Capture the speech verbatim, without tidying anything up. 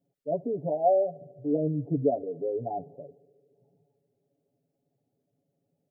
Let this all blend together very nicely.